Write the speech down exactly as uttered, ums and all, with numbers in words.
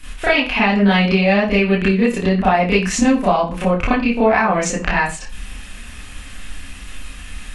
Frank had an idea they would be visited by a big snowfall before twenty-four hours had passed.